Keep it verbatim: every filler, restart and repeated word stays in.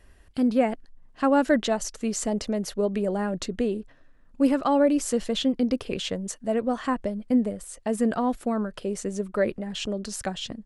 And yet, however just these sentiments will be allowed to be, we have already sufficient indications that it will happen in this as in all former cases of great national discussion.